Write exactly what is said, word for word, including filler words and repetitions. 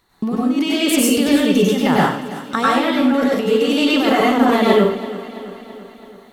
മുൻനിരയിലെ സീറ്റുകളിൽ ഇരിക്കണ്ട, അയാൾ എന്നോട് വേദിയിലേക്ക് വരാൻ പറഞ്ഞാലോ?